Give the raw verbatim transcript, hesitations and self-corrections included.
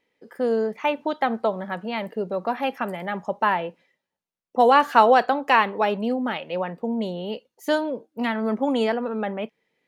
คือถ้าให้พูดตามตรงนะคะพี่แอนคือเบลก็ให้คำแนะนำเขาไปเพราะว่าเขาอะต้องการไวนิลใหม่ในวันพรุ่งนี้ซึ่งงานวันพรุ่งนี้แล้วมันมันไม่